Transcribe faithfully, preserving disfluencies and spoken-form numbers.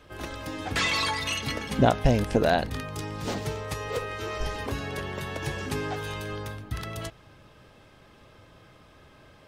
Not paying for that.